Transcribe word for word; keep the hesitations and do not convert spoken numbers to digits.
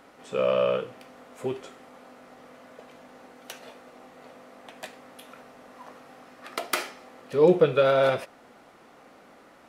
uh, foot. To open the